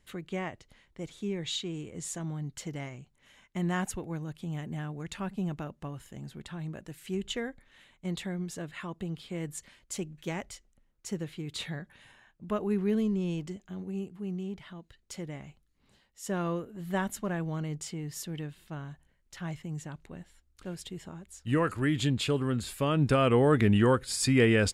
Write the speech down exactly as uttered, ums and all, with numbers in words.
forget that he or she is someone today. And that's what we're looking at now. We're talking about both things. We're talking about the future in terms of helping kids to get to the future, but we really need uh, we we need help today. So that's what I wanted to sort of uh, tie things up with, those two thoughts. York Region Children's Fund dot org and York C A S